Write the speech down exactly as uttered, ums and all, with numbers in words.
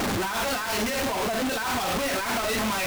ล้างก็ล้างไอ้เหี้ยบอกตอนนี้จะล้างก่อนไม่อยากล้างตอนนี้ทำไม